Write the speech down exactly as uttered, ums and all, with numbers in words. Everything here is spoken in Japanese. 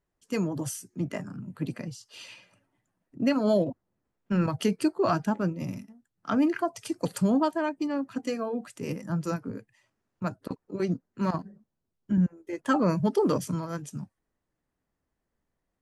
来て戻すみたいなのを繰り返し。でも、うん、まあ結局は多分ね、アメリカって結構共働きの家庭が多くて、なんとなく、まあ、と、ういまあ、うん、で、多分ほとんどその、なんつうの、